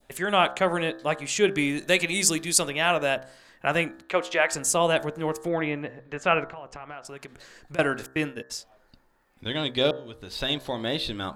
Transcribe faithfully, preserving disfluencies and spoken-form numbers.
if you're not covering it like you should be, they can easily do something out of that. And I think Coach Jackson saw that with North Forney and decided to call a timeout so they could better defend this. They're going to go with the same formation Mount